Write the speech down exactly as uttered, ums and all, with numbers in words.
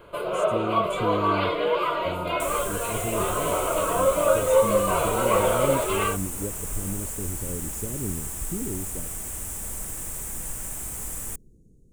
still to uh, recover does he double down on what the Prime Minister has already said and appears that